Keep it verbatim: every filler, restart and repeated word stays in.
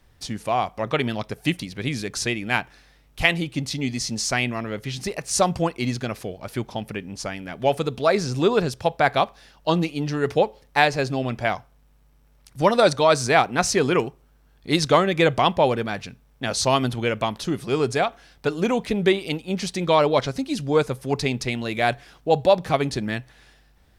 too far. But I got him in like the fifties, but he's exceeding that. Can he continue this insane run of efficiency? At some point, it is going to fall. I feel confident in saying that. While for the Blazers, Lillard has popped back up on the injury report, as has Norman Powell. If one of those guys is out, Nasir Little is going to get a bump, I would imagine. Now, Simons will get a bump too if Lillard's out, but Little can be an interesting guy to watch. I think he's worth a fourteen-team league ad, while Bob Covington, man,